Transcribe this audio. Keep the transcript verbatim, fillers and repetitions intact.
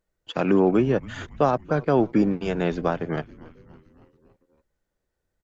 चालू हो गई है। तो आपका क्या ओपिनियन है इस बारे में?